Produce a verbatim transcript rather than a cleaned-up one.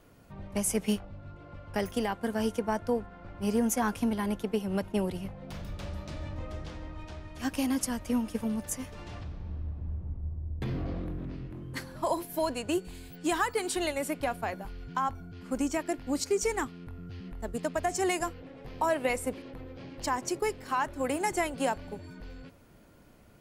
वैसे भी कल की लापरवाही के बाद तो मेरी उनसे आंखें मिलाने की भी हिम्मत नहीं हो रही है। क्या कहना चाहती होंगी वो मुझसे? ओफो दीदी, यहाँ टेंशन लेने से क्या फायदा, आप खुद ही जाकर पूछ लीजिए ना, तभी तो पता चलेगा। और वैसे भी चाची कोई खा थोड़ी ना जाएंगी आपको।